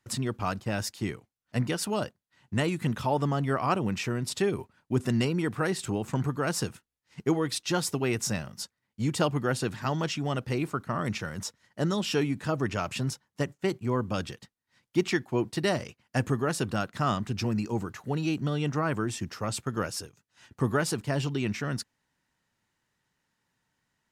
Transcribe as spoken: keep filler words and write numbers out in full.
It's in your podcast queue. And guess what? Now you can call them on your auto insurance too with the Name Your Price tool from Progressive. It works just the way it sounds. You tell Progressive how much you want to pay for car insurance, and they'll show you coverage options that fit your budget. Get your quote today at Progressive dot com to join the over twenty-eight million drivers who trust Progressive. Progressive Casualty Insurance.